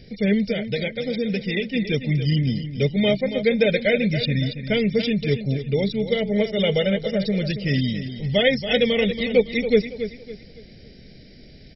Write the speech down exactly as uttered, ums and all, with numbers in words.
fahimta daga kasashen da ke yankin tekun Gini da kuma farfaganda da ƙarin gishiri kan fashin teku da wasu kafin watsa labarai na kasashen waje ke yi. Vice Admiral Ibok Ikwes